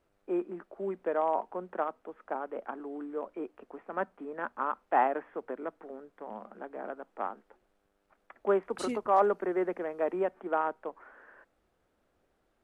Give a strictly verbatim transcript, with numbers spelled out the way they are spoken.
e il cui però contratto scade a luglio e che questa mattina ha perso per l'appunto la gara d'appalto. Questo sì. protocollo prevede che venga riattivato